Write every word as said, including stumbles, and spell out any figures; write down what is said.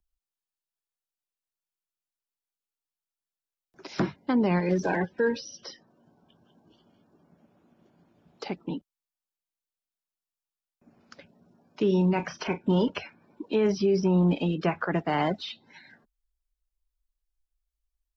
And there is our first technique. The next technique is using a decorative edge.